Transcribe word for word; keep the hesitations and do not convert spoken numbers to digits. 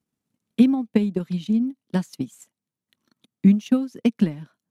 et mon pays d'origine, la Suisse. Une chose est claire,